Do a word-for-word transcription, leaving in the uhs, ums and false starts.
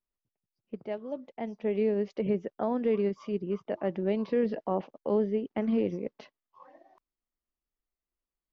He developed and produced his own radio series, "The Adventures of Ozzie and Harriet".